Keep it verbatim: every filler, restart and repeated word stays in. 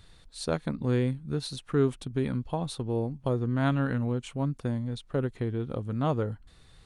Secondly, this is proved to be impossible by the manner in which one thing is predicated of another.